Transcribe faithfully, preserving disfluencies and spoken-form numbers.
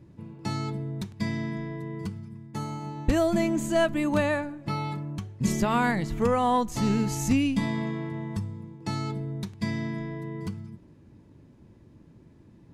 Buildings everywhere, stars for all to see.